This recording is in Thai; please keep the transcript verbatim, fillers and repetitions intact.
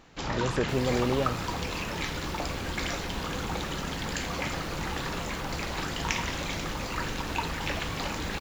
หนังสือพิมพ์วันนี้หรือยัง